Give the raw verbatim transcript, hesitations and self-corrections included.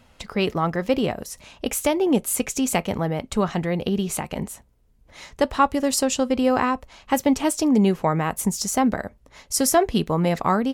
to create longer videos, extending its sixty second limit to one hundred eighty seconds. The popular social video app has been testing the new format since December, so some people may have already